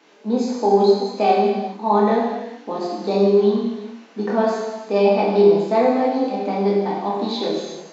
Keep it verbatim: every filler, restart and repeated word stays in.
Miss Ho's stand honour was genuine because there had been a ceremony attended by officials